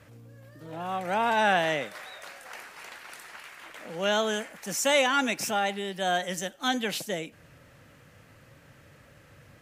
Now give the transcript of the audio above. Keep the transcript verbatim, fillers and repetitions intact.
All right. Well, to say I'm excited uh, is an understatement.